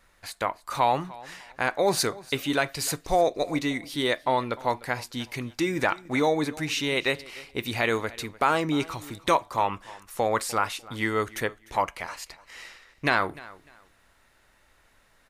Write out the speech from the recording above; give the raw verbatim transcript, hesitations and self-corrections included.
dot com. Uh, also, if you'd like to support what we do here on the podcast, you can do that. We always appreciate it if you head over to buymeacoffee.com forward slash Eurotrip podcast. Now,